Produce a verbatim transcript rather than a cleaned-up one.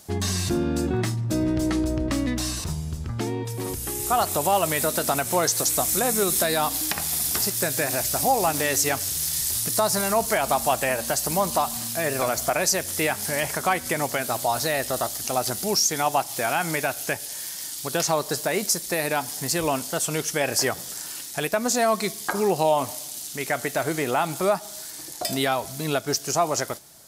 Kalat on valmiit, otetaan ne pois tuosta levyltä ja sitten tehdään sitä hollandeesia. Nyt tää on sellainen nopea tapa tehdä. Tästä on monta erilaista reseptiä. Ehkä kaikkein nopein tapa on se, että otatte tällaisen pussin, avatte ja lämmitätte. Mutta jos haluatte sitä itse tehdä, niin silloin tässä on yksi versio. Eli tämmöiseen johonkin kulhoon, mikä pitää hyvin lämpöä ja millä pystyy sauvasekoittamaan.